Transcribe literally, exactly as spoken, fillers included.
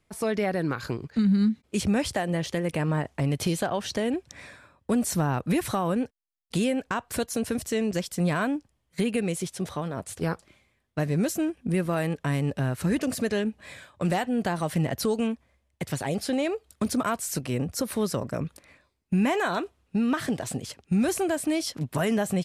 Was soll der denn machen? Mhm. Ich möchte an der Stelle gerne mal eine These aufstellen. Und zwar, wir Frauen gehen ab vierzehn, fünfzehn, sechzehn Jahren regelmäßig zum Frauenarzt. Ja. Weil wir müssen, wir wollen ein äh, Verhütungsmittel und werden daraufhin erzogen, etwas einzunehmen und zum Arzt zu gehen, zur Vorsorge. Männer machen das nicht, müssen das nicht, wollen das nicht.